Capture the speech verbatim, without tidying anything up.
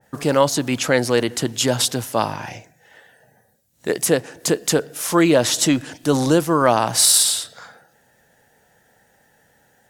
can also be translated to justify, to, to, to free us, to deliver us.